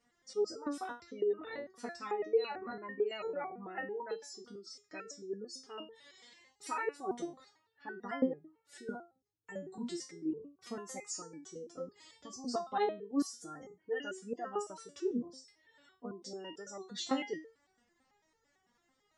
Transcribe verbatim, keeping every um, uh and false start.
zu uns immer verabreden im einen Quartal der, im anderen der oder auch mal im Monatszyklus, ganz wie wir Lust haben. Verantwortung haben beide für ein gutes Gelingen von Sexualität. Und das muss auch beiden bewusst sein, ne, dass jeder was dafür tun muss und äh, das auch gestaltet